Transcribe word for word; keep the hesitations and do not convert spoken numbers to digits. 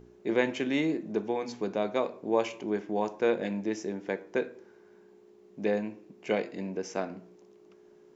Eventually, the bones were dug out, washed with water and disinfected, then dried in the sun.